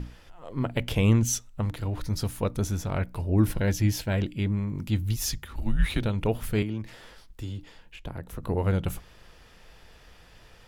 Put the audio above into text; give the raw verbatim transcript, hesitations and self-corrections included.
Man erkennt es am Geruch dann sofort, dass es alkoholfreies ist, weil eben gewisse Gerüche dann doch fehlen, die stark vergoren oder